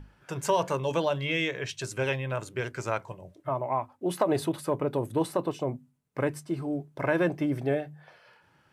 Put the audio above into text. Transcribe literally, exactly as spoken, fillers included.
Ten celá tá novela nie je ešte zverejnená v zbierke zákonov. Áno, a ústavný súd chcel preto v dostatočnom predstihu preventívne